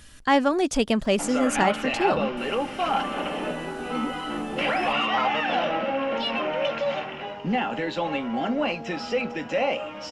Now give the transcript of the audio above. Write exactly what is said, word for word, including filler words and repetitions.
I've only taken places so inside for two. Have a little fun. Now there's only one way to save the day.